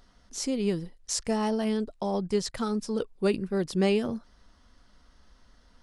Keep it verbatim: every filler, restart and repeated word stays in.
City of Skyland all disconsolate, waiting for its mail.